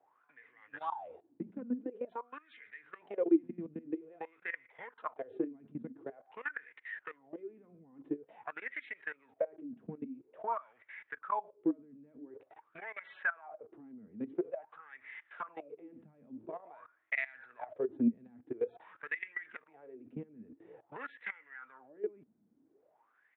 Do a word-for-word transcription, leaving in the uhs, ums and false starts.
Why? Because they think he's a loser. They think, you know, we, they, they, they, they have quotes out there saying, like, he's a crap candidate. They really don't want to. And the interesting thing is, back in twenty twelve, the Koch brother network more or less shut out the primary. They spent that time funding anti-Obama ads and efforts and, and activists, but they didn't really get behind any candidates. This time around, they're really